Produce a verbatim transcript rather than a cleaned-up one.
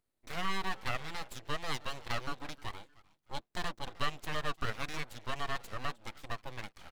କେରଳର ଗ୍ରାମୀଣ ଜୀବନ ଏବଂ ଗ୍ରାମଗୁଡ଼ିକରେ ଉତ୍ତର ପୂର୍ବାଞ୍ଚଳର ପାହାଡ଼ିଆ ଜୀବନର ଝଲକ ଦେଖିବାକୁ ମିଳିଥାଏ।